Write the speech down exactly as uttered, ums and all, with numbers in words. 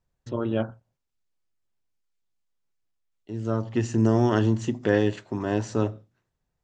Só olhar. Exato, porque senão a gente se perde, começa.